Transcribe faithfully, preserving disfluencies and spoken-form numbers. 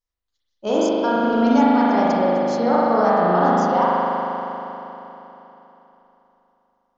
És el primer llargmetratge de ficció rodat en valencià?